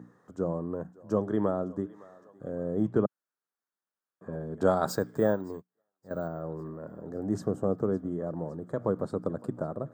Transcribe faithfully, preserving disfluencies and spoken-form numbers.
John, John Grimaldi, eh, Ito, eh, già a sette anni era un grandissimo suonatore di armonica, poi è passato alla chitarra